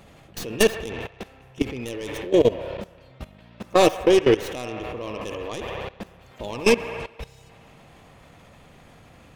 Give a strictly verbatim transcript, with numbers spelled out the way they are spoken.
for nesting, keeping their eggs warm. Fast feeder is starting to put on a bit of weight. Finally,